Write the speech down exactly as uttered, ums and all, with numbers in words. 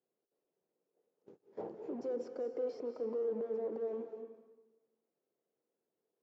детская песенка голубой вагон.